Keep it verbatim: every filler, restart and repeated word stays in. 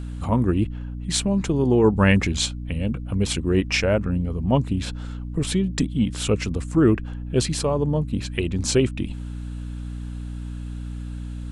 Hungry, he swung to the lower branches, and, amidst a great chattering of the monkeys, proceeded to eat such of the fruit as he saw the monkeys ate in safety.